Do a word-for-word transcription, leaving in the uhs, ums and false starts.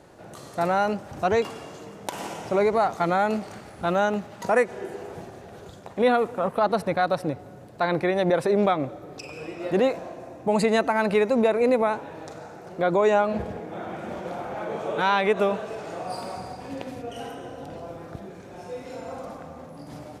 Kanan, tarik. Satu lagi Pak, kanan, kanan, tarik. Ini harus ke atas nih, ke atas nih. Tangan kirinya biar seimbang. Jadi fungsinya tangan kiri itu biar ini Pak, nggak goyang. Nah gitu.